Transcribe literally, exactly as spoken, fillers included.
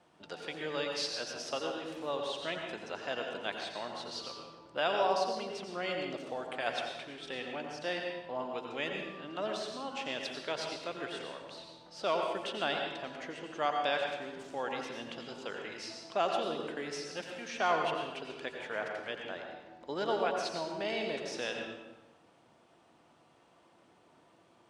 The Finger Lakes as a southerly flow strengthens ahead of the next storm system. That will also mean some rain in the forecast for Tuesday and Wednesday, along with wind and another small chance for gusty thunderstorms. So, for tonight, temperatures will drop back through the forties and into the thirties. Clouds will increase, and a few showers will enter the picture after midnight. A little wet snow may mix in,